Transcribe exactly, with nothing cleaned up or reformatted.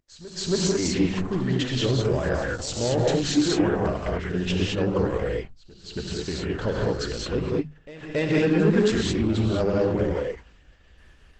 Smith, Smith's age quickly reached his own choir, a small two-seater organ patronage in Shelgore. Smith's favorite color was lately, and in a minute or two he was well on the way.